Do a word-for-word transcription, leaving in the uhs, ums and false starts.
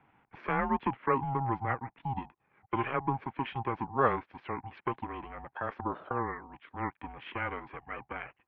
The sound which had frightened them was not repeated, but it had been sufficient as it was to start me speculating on the possible horror which lurked in the shadows at my back.